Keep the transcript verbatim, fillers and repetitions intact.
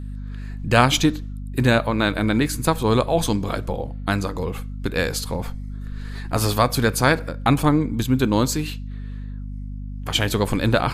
Da steht in der, an der nächsten Zapfsäule auch so ein Breitbau Einser Golf mit R S drauf. Also es war zu der Zeit, Anfang bis Mitte neunzig, wahrscheinlich sogar von Ende